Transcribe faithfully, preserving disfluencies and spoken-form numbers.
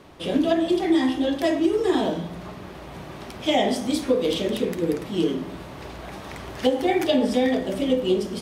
to an international tribunal. Hence, this provision should be repealed. The third concern of the Philippines is